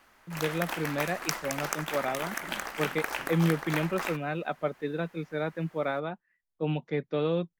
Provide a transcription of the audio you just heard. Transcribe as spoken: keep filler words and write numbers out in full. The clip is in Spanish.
ver la primera y segunda temporada, porque en mi opinión personal, a partir de la tercera temporada, como que todo